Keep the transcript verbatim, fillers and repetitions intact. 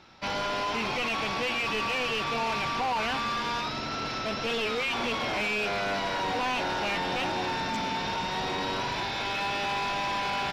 He's going to continue to do this on the corner until he reaches a flat section.